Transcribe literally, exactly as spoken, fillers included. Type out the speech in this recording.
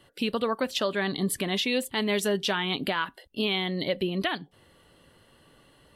people to work with children in skin issues, and there's a giant gap in it being done.